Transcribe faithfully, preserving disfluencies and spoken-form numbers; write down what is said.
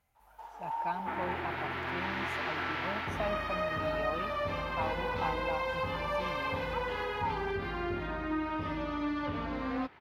La kampoj apartenis al diversaj familioj aŭ al la eklezio.